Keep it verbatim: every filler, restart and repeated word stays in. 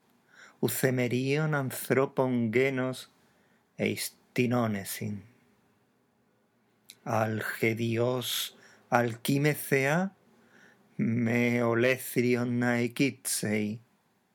ου θεμερίων ανθρώπων γένος εις τινών εσυν. Αλχε Διός αλκείμαι Θεά, με ολέθριον να εκείτσεϊ.